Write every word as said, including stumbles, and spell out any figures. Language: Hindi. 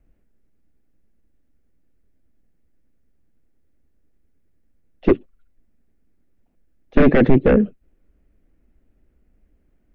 ठीक ठीक है ठीक है।